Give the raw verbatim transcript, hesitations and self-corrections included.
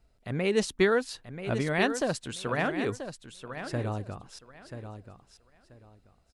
And may the spirits may of the your spirits ancestors surround you, ancestors surround said Igoss. Said Igoss. Said Igoss.